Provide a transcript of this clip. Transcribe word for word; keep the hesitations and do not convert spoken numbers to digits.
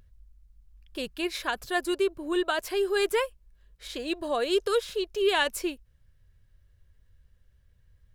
কেকের স্বাদটা যদি ভুল বাছাই হয়ে যায়, সেই ভয়েই তো সিঁটিয়ে আছি।